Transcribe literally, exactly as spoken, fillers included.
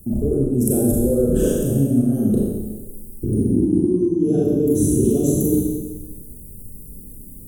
These guys were hanging around. We have to make some adjustments.